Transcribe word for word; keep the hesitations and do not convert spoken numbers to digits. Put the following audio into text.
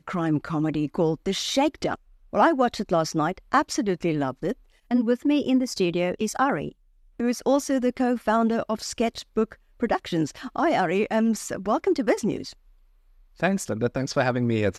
crime comedy called The Shakedown. Well, I watched it last night, absolutely loved it. And with me in the studio is Ari, who is also the co-founder of Sketchbook Productions. Hi, Ari, um, so welcome to BizNews. Thanks, Linda. Thanks for having me here.